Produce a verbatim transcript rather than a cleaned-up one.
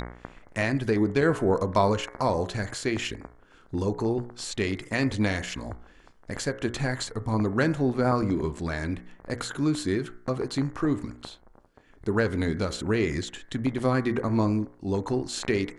and they would therefore abolish all taxation, local, state, and national, except a tax upon the rental value of land exclusive of its improvements. The revenue thus raised to be divided among local, state,